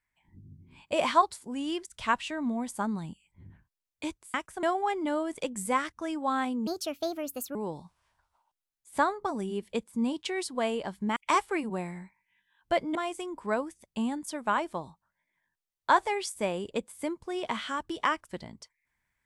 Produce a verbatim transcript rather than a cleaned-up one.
It helps leaves capture more sunlight. It's no one knows exactly why nature favors this rule. Some believe it's nature's way of ma- everywhere, but minimizing growth and survival. Others say it's simply a happy accident.